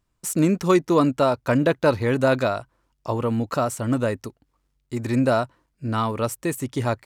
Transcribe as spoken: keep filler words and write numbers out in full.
Bus ನಿಂತ್ಹೋಯ್ತು ಅಂತ conductor ಹೇಳ್ದಾಗ ಅವ್ರ ಮುಖ ಸಣ್ಣದಾಯ್ತು, ಇದ್ರಿಂದ ನಾವ್ ರಸ್ತೆ ಸಿಕ್ಕಿಹಾಕಿದ್ವಿ.